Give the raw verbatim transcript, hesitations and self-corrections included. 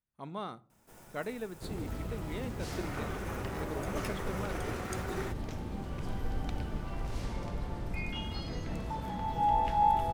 அம்மா, கடையில வச்சு கிட்ட ஏன் கத்துறீங்க? எனக்கு ரொம்ப கஷ்டமா இருக்கு.